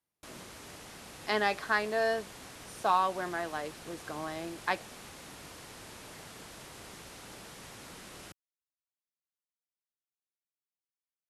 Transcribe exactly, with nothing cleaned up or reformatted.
And I kind of saw where my life was going. I